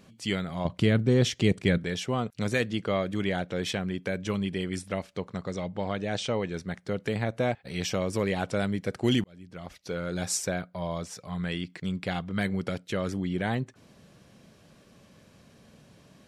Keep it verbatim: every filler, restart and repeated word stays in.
jön a kérdés, két kérdés van. Az egyik a Gyuri által is említett Johnny Davis draftoknak az abbahagyása, hogy ez megtörténhet-e, és a Zoli által említett Koulibaly draft lesz-e az, amelyik inkább megmutatja az új irányt.